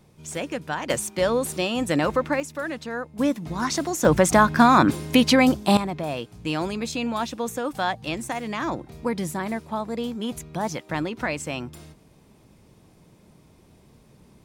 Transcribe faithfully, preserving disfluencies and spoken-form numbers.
Say goodbye to spills, stains, and overpriced furniture with washable sofas dot com, featuring Anabay, the only machine washable sofa inside and out, where designer quality meets budget-friendly pricing.